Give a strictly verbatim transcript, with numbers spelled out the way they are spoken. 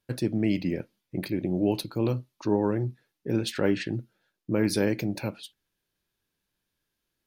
Creative media, including watercolor, drawing, illustration, mosaic and tapestry.